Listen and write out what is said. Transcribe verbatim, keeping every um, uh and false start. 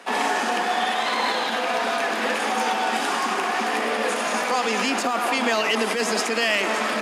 Probably the top female in the business today.